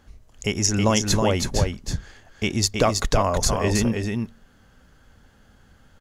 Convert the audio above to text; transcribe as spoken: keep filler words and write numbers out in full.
It is lightweight. It is ductile, so it is in